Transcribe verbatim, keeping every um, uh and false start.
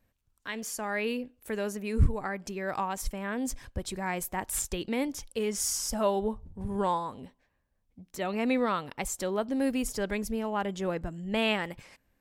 I'm sorry for those of you who are Dear Oz fans, but you guys, that statement is so wrong. Don't get me wrong. I still love the movie, still brings me a lot of joy, but man,